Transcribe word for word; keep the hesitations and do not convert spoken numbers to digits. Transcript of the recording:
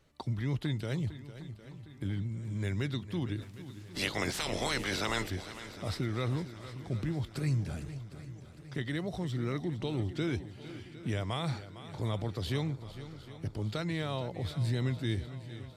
Cumplimos treinta años en el, en el mes de octubre. Y comenzamos hoy precisamente a celebrarlo. Cumplimos treinta años que queremos celebrar con todos ustedes. Y además con aportación espontánea o sencillamente